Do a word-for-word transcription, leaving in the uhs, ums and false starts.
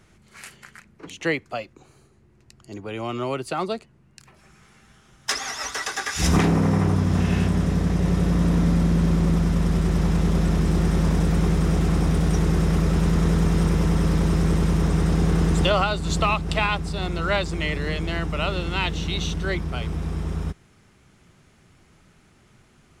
Straight pipe. Anybody want to know what it sounds like? Still has the stock cats and the resonator in there, but other than that, she's straight pipe.